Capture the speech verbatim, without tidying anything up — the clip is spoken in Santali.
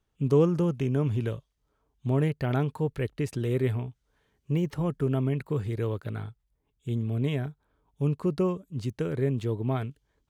ᱫᱚᱞ ᱫᱚ ᱫᱤᱱᱟᱹᱢ ᱦᱤᱞᱳᱜ ᱢᱚᱬᱮ ᱴᱟᱲᱟᱝ ᱠᱚ ᱯᱨᱮᱠᱴᱤᱥ ᱞᱮ ᱨᱮᱦᱚᱸ ᱱᱤᱛᱦᱚᱸ ᱴᱩᱨᱱᱟᱢᱮᱱᱴ ᱠᱚ ᱦᱤᱨᱟᱹᱣ ᱟᱠᱟᱱᱟ ᱾ ᱤᱧ ᱢᱚᱱᱮᱭᱟ ᱩᱝᱠᱩ ᱫᱚ ᱡᱤᱛᱟᱹᱜ ᱨᱮᱱ ᱡᱳᱜᱢᱟᱱ